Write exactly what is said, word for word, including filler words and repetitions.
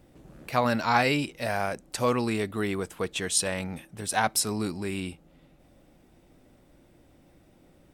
Kellen, I uh, totally agree with what you're saying. There's absolutely